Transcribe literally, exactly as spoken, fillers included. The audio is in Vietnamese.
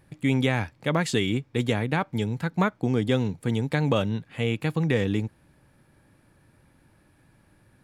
chuyên gia, các bác sĩ để giải đáp những thắc mắc của người dân về những căn bệnh hay các vấn đề liên quan.